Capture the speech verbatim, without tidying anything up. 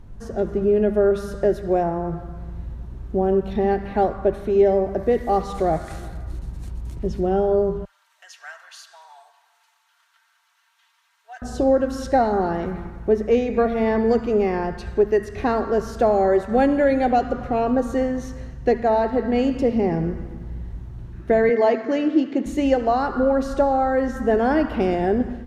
Of the universe as well, one can't help but feel a bit awestruck, as well as rather small. What sort of sky was Abraham looking at with its countless stars, wondering about the promises that God had made to him? Very likely he could see a lot more stars than I can,